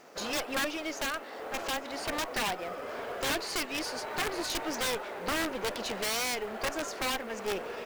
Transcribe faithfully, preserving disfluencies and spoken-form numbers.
E hoje ele está na fase de somatória. Todos os serviços, todos os tipos de dúvida que tiveram, todas as formas de